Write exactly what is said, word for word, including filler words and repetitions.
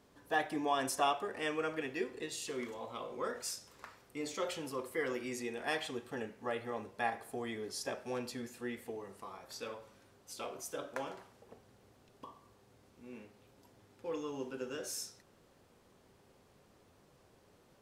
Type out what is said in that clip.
vacuum wine stopper, and what I'm going to do is show you all how it works. The instructions look fairly easy, and they're actually printed right here on the back for you as step one, two, three, four, and five. So let's start with step one. Mm. Pour a little bit of this.